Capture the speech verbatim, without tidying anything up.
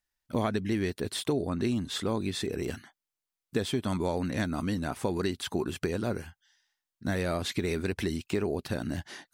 och hade blivit ett stående inslag i serien. Dessutom var hon en av mina favoritskådespelare. När jag skrev repliker åt henne